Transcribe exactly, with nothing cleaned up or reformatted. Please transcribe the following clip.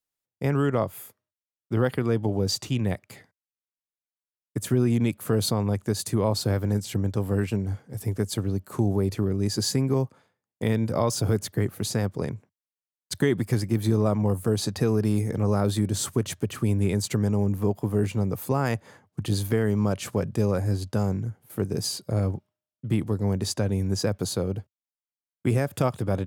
and Rudolph. The record label was T-Neck. It's really unique for a song like this to also have an instrumental version. I think that's a really cool way to release a single, and also it's great for sampling. It's great because it gives you a lot more versatility and allows you to switch between the instrumental and vocal version on the fly, which is very much what Dilla has done for this uh, beat we're going to study in this episode. We have talked about a